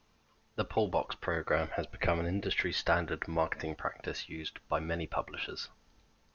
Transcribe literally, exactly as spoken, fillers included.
The Pullbox program has become an industry-standard marketing practice used by many publishers.